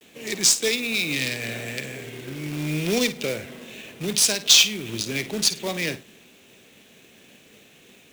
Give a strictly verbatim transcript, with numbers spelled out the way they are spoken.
Eles têm é, muita, muitos ativos, né? Quando se fala em